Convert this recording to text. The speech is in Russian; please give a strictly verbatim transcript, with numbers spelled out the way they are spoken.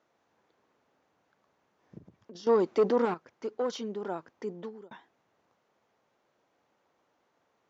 Джой, ты дурак, ты очень дурак, ты дура.